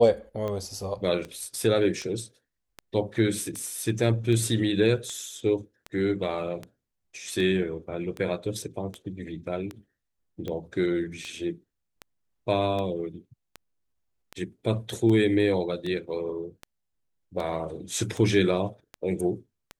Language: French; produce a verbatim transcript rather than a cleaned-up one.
Ouais, ouais, ouais, c'est ça. Bah, c'est la même chose. Donc, euh, c'est c'est un peu similaire, sauf que, bah, tu sais, euh, bah, l'opérateur, c'est pas un truc vital. Donc, euh, j'ai pas, euh, j'ai pas trop aimé, on va dire, euh, bah, ce projet-là, en gros.